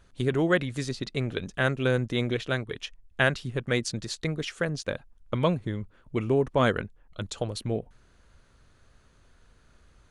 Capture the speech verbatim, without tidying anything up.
He had already visited England and learned the English language, and he had made some distinguished friends there, among whom were Lord Byron and Thomas More.